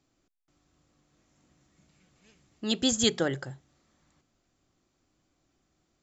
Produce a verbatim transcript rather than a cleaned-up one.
не пизди только